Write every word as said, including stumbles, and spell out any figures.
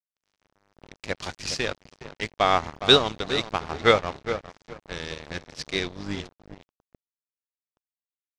kan praktisere den. Ikke bare ved om den, ikke bare har hørt om den, øh, men skal ud i